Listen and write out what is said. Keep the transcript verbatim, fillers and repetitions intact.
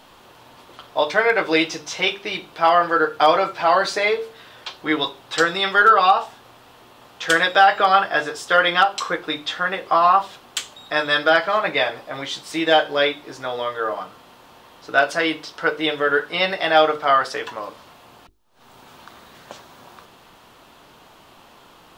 Alternatively, to take the power inverter out of power save, we will turn the inverter off, turn it back on as it's starting up, quickly turn it off, and then back on again, and we should see that light is no longer on. So that's how you put the inverter in and out of power save mode.